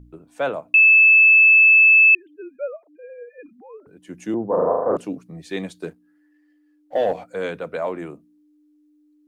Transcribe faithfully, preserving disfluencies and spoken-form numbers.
falder. tyve tyve var tolv tusind i seneste år, øh, der blev aflivet.